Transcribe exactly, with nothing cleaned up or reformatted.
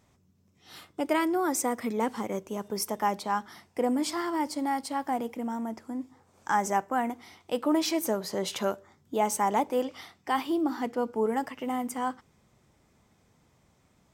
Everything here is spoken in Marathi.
मित्रांनो, असा घडला भारत या पुस्तकाच्या क्रमशः वाचनाच्या कार्यक्रमामधून आज आपण एकोणीसशे चौसष्ट या सालातील काही महत्त्वपूर्ण घटनांचा